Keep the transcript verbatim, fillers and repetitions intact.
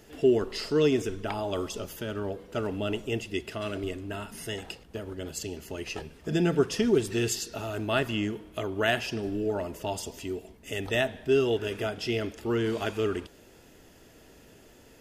pour trillions of dollars of federal federal money into the economy and not think that we're going to see inflation. And then number two is this, uh, in my view, a rational war on fossil fuel. And that bill that got jammed through, I voted against.